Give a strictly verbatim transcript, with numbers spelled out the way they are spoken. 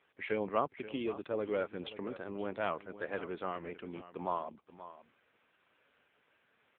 Michel dropped the key of the telegraph instrument and went out at the head of his army to meet the mob.